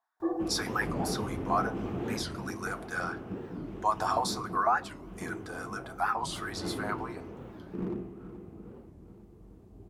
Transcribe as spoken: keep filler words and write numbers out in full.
Saint Michael, so he bought it and basically lived, uh, bought the house and the garage and, and uh, lived in the house, raised his family. And